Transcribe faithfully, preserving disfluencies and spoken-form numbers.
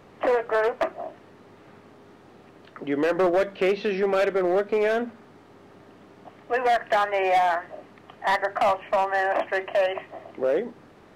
To a group. Do you remember what cases you might have been working on? We worked on the uh, agricultural ministry case. Right.